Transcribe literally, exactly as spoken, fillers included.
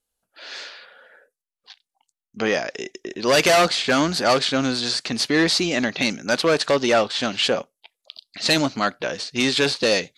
But yeah, it, it, like Alex Jones, Alex Jones is just conspiracy entertainment. That's why it's called the Alex Jones Show. Same with Mark Dice. He's just a